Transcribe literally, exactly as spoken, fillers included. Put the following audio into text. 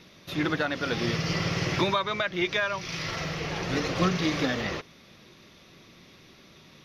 Seat बचाने पे लगी है। क्यों बाबे, मैं ठीक कह रहा हूँ? बिल्कुल ठीक कह रहे हैं।